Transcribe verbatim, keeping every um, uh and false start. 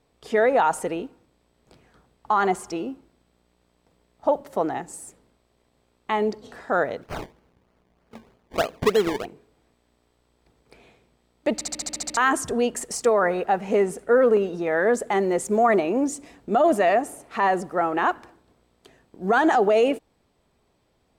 curiosity, honesty, hopefulness, and courage. Well, to the reading. Between last week's story of his early years and this morning's, Moses has grown up, run away